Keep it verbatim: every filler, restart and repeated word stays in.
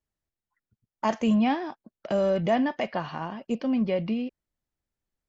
Artinya, eee, dana P K H itu menjadi